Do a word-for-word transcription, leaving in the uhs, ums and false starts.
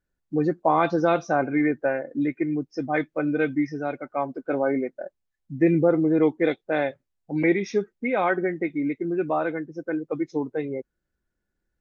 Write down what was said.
मुझे पांच हजार सैलरी देता है, लेकिन मुझसे भाई पंद्रह बीस हजार का काम तो करवा ही लेता है। दिन भर मुझे रोक के रखता है। और मेरी शिफ्ट थी आठ घंटे की, लेकिन मुझे बारह घंटे से पहले कभी छोड़ता ही है।